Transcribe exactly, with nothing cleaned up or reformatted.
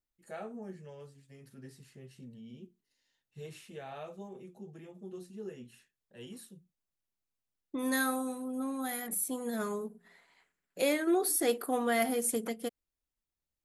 Picavam as nozes dentro desse chantilly, recheavam e cobriam com doce de leite. É isso? Não, não é assim, não. Eu não sei como é a receita que